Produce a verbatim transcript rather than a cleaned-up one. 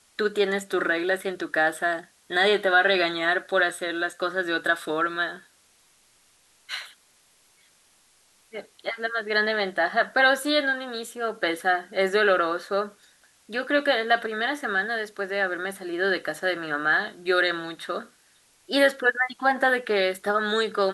Tú tienes tus reglas en tu casa. Nadie te va a regañar por hacer las cosas de otra forma. Es la más grande ventaja, pero sí en un inicio pesa, es doloroso. Yo creo que la primera semana después de haberme salido de casa de mi mamá, lloré mucho y después me di cuenta de que estaba muy cómoda